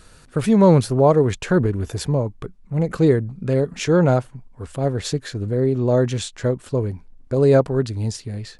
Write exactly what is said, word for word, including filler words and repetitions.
For a few moments the water was turbid with the smoke, but when it cleared, there, sure enough, were five or six of the very largest trout floating, belly upwards against the ice.